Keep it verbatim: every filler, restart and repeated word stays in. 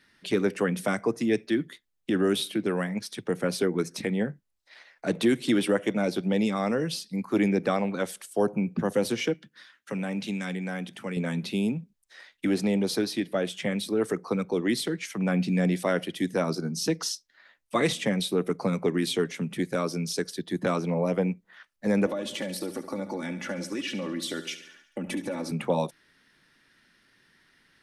Califf joined faculty at Duke. He rose through the ranks to professor with tenure. At Duke, he was recognized with many honors, including the Donald F. Fortin Professorship from nineteen ninety-nine to twenty nineteen. He was named Associate Vice Chancellor for Clinical Research from nineteen ninety-five to two thousand six, Vice Chancellor for Clinical Research from two thousand six to two thousand eleven, and then the Vice Chancellor for Clinical and Translational Research from two thousand twelve.